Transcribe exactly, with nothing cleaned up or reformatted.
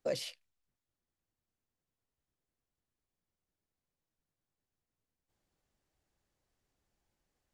push.